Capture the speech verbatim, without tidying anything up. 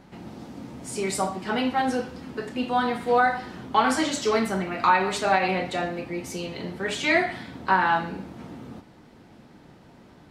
see yourself becoming friends with, with the people on your floor, honestly just join something. Like I wish that I had joined the Greek scene in first year. Um,